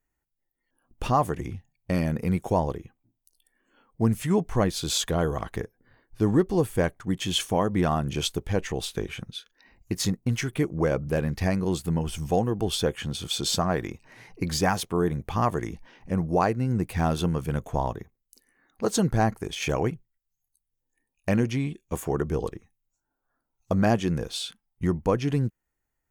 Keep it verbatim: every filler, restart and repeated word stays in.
Poverty and inequality. When fuel prices skyrocket, the ripple effect reaches far beyond just the petrol stations. It's an intricate web that entangles the most vulnerable sections of society, exacerbating poverty and widening the chasm of inequality. Let's unpack this, shall we? Energy affordability. Imagine this. You're budgeting